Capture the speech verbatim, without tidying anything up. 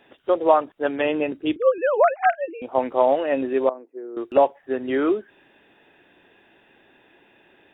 don't want the mainland people in Hong Kong, and they want to lock the news.